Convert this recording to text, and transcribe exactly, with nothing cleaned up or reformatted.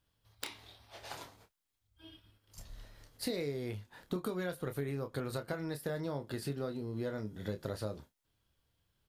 Sí, ¿tú qué hubieras preferido? ¿Que lo sacaran este año o que sí lo hubieran retrasado?